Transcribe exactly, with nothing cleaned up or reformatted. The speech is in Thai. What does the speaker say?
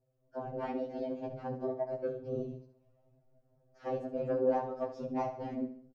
ตอนนายนี่ก็ยังเห็นทำตัวปกติดีใครจะไปรู้ล่ะว่าเขาคิดแบบนั้น